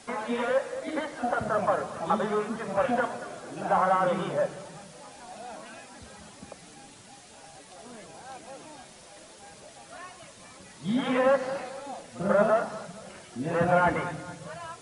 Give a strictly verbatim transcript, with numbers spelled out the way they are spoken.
इस सत्र पर अभी उनकी परचम लहरा रही है। ब्रदर्स